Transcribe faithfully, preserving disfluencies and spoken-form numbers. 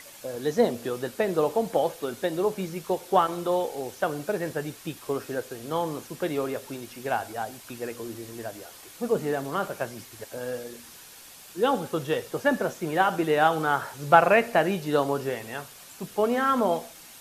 eh, l'esempio del pendolo composto, del pendolo fisico, quando oh, siamo in presenza di piccole oscillazioni non superiori a quindici gradi, a pi greco di dieci gradi alti. Poi consideriamo un'altra casistica. Eh, vediamo questo oggetto, sempre assimilabile a una sbarretta rigida omogenea. Supponiamo